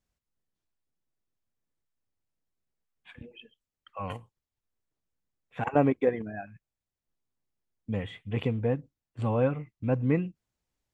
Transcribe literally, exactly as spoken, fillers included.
اه، في عالم الجريمة يعني. ماشي، بريكنج باد، ذا واير، ماد مين،